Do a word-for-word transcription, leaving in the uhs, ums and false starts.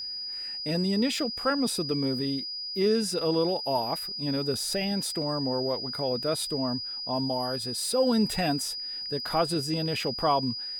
And the initial premise of the movie is a little off. You know, the sandstorm, or what we call a dust storm on Mars, is so intense that it causes the initial problem.